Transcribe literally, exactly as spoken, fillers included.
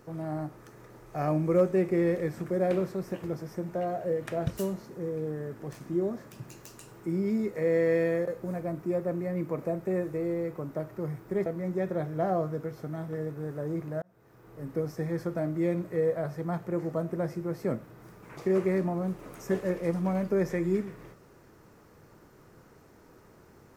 una, a un brote que supera los, los sesenta eh, casos eh, positivos y eh, una cantidad también importante de contactos estrechos, también ya traslados de personas de, de la isla. Entonces eso también eh, hace más preocupante la situación. Creo que es el momento, es el momento de seguir